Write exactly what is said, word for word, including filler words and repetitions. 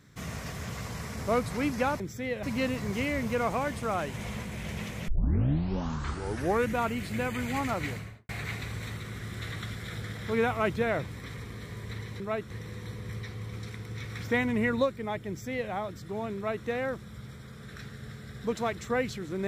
Folks, we've got to see it to get it in gear and get our hearts right. We're worried about each and every one of you. Look at that right there. Right. Standing here looking, I can see it, how it's going right there. Looks like tracers in there.